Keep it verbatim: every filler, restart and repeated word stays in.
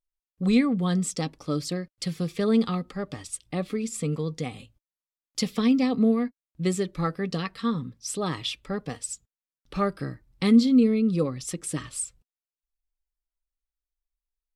We're one step closer to fulfilling our purpose every single day. To find out more, visit parker.com slash purpose. Parker, engineering your success.